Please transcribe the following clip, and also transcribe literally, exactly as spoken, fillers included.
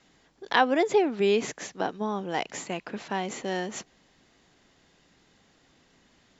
I wouldn't say risks but more of like sacrifices